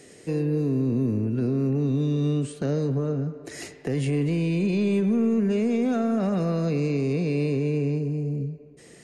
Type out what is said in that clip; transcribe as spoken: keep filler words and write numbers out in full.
तशरीफ ले आए।